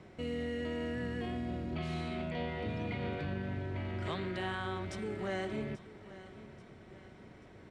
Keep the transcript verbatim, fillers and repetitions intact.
Come down to the wedding.